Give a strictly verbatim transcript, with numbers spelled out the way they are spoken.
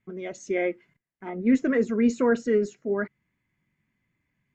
on the S C A and use them as resources for